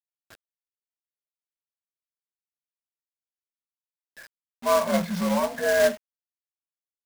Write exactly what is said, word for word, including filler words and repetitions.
Ma ci sono anche